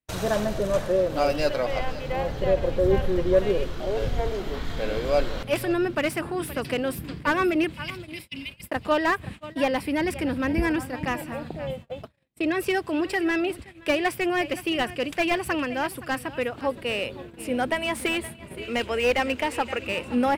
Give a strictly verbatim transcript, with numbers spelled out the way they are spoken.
Sinceramente no sé. No ha venido a trabajar. No sé, porque hoy es su día libre. Pero igual. Eso no me parece justo, que nos hagan venir a nuestra cola y a las finales que nos manden a nuestra casa. Si no han sido con muchas mamis, que ahí las tengo de testigas, que ahorita ya las han mandado a su casa, pero ojo que si no tenía C I S, me podía ir a mi casa porque no